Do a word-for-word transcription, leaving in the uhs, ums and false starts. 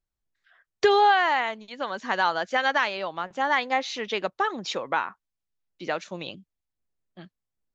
对，你怎么猜到的？加拿大也有吗？加拿大应该是这个棒球吧，比较出名。嗯。